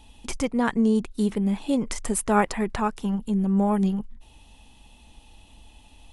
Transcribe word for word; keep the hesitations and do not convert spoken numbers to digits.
It did not need even a hint to start her talking in the morning.